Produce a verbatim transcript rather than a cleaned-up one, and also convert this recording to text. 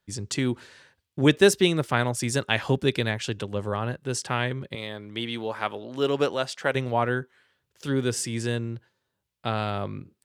season two. With this being the final season, I hope they can actually deliver on it this time, and maybe we'll have a little bit less treading water through the season. Um,